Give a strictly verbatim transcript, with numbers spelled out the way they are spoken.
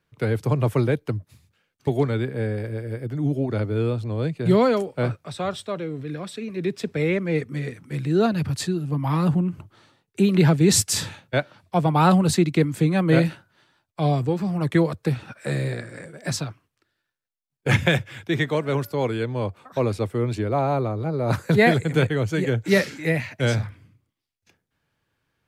der efterhånden har forladt dem på grund af, det, af, af den uro, der har været og sådan noget, ikke? Ja. Jo, jo, ja. og, og så står det jo vel også egentlig lidt tilbage med, med, med lederen af partiet, hvor meget hun egentlig har vidst, ja. og hvor meget hun har set igennem fingre med, ja. og hvorfor hun har gjort det. Øh, altså... det kan godt være, hun står derhjemme og holder sig førende og siger, la, la, la, la. Ja, det er også, ikke? Ja, ja, ja, altså... Ja.